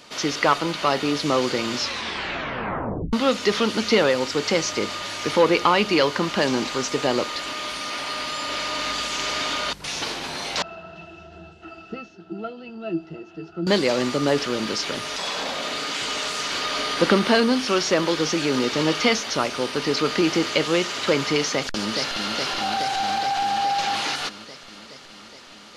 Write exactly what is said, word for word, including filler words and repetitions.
is governed by these mouldings. A number of different materials were tested before the ideal component was developed. This rolling road test is familiar in the motor industry. The components are assembled as a unit in a test cycle that is repeated every twenty seconds.